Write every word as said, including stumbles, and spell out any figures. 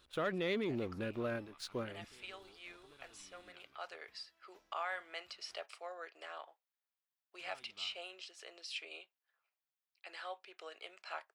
Start naming them, Ned Land exclaimed. And I feel you and so many others who are meant to step forward now. We have to change this industry and help people and impact